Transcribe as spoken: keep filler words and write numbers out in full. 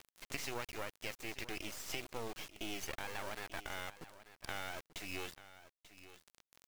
this is what you are just need to do is simple is allow another app uh, to use